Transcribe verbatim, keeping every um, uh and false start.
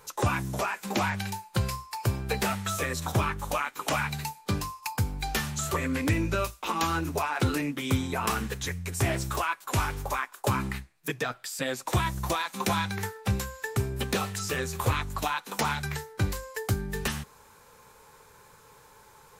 Quack, quack, quack. The duck says quack, quack, quack. Swimming in the pond, waddling beyond. The chicken says quack, quack, quack, quack. The duck says quack, quack, quack. The duck says quack, quack, quack.